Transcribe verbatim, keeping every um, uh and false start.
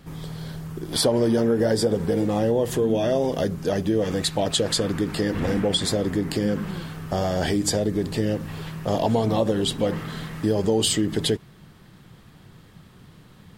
Some of the younger guys that have been in Iowa for a while, I, I do. I think Spotcheck's had a good camp. Lambos has had a good camp. Uh, Hate's had a good camp, uh, among others. But, you know, those three particular.